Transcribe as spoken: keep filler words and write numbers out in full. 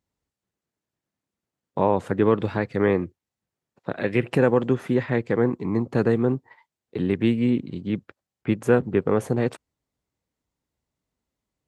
اه، فدي برضو حاجة كمان. غير كده برضو في حاجة كمان، ان انت دايما اللي بيجي يجيب بيتزا بيبقى مثلا هيدفع